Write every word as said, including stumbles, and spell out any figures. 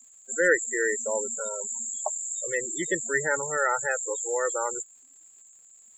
I'm very curious all the time. I mean, you can free handle her, I have before, but I'm just